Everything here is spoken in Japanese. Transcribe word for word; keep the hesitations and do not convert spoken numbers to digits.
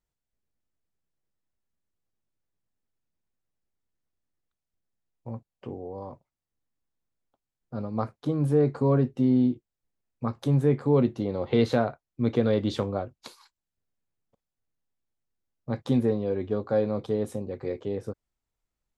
あとは、あの、マッキンゼークオリティ、マッキンゼークオリティの弊社向けのエディションがある。マッキンゼーによる業界の経営戦略や経営組